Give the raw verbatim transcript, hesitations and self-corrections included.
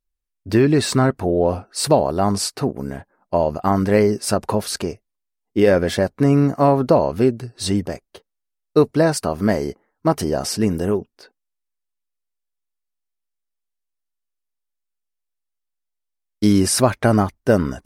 Du lyssnar på Svalans torn av Andrei Sapkowski i översättning av David Zybeck. Uppläst av mig, Mattias Linderoth. I svarta natten